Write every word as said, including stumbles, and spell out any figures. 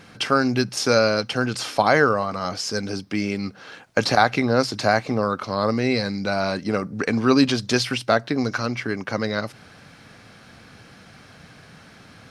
turned its uh, turned its fire on us and has been attacking us, attacking our economy, and uh, you know, and really just disrespecting the country and coming after.